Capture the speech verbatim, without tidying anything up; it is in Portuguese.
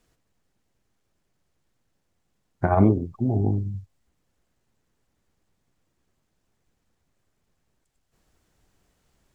Ah, muito bom.